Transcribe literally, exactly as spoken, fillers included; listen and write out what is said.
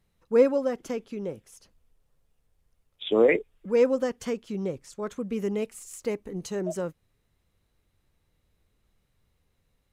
Where will that take you next? Sorry? Where will that take you next? What would be the next step in terms of